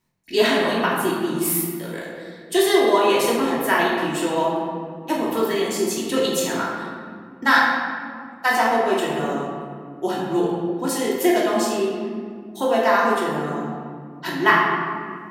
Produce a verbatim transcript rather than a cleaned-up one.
也很容易把自己逼死的人。就是我也是会很在意，比如说，哎，我做这件事情，就以前啊，那大家会不会觉得我很弱，或是这个东西会不会大家会觉得很烂？